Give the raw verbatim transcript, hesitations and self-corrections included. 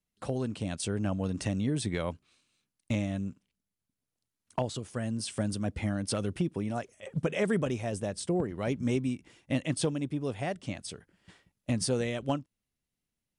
colon cancer now more than ten years ago. And also friends, friends of my parents, other people, you know, like, but everybody has that story, right? Maybe, and, and so many people have had cancer. And so they at one